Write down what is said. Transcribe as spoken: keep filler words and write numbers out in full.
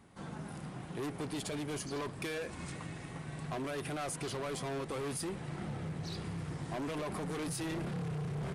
এই প্রতিষ্ঠা দিবস উপলক্ষে আমরা এখানে আজকে সবাই সমবেত হয়েছি। আমরা লক্ষ্য করেছি